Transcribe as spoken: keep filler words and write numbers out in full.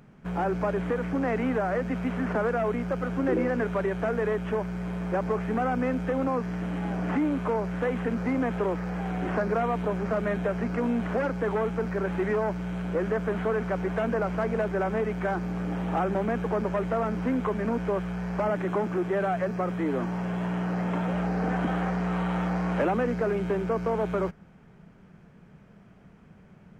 Al parecer es una herida, es difícil saber ahorita, pero es una herida en el parietal derecho de aproximadamente unos cinco, seis centímetros y sangraba profusamente, así que un fuerte golpe el que recibió el defensor, el capitán de las Águilas del América, al momento cuando faltaban cinco minutos para que concluyera el partido. El América lo intentó todo, pero